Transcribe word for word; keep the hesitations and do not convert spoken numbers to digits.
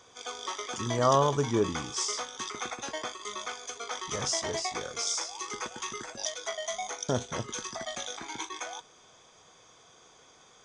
Give me all the goodies. Yes, yes, yes.